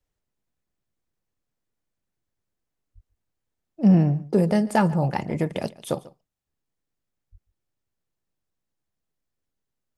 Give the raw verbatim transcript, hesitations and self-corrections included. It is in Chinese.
嗯，对，但帐篷感觉就比较重。